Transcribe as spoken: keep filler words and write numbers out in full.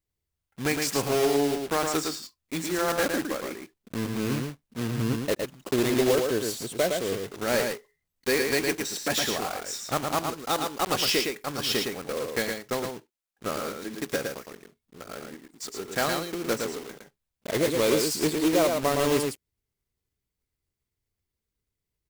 makes the whole process easier on everybody. Mm-hmm. Mm-hmm. Including the workers, especially. Right. They they get to specialize. I'm I'm I'm I'm, I'm a shake. I'm a shake window. Okay. Don't no get that fucking. No, it's Italian food. That's over there. I guess. Well, this, this we got Barnelli's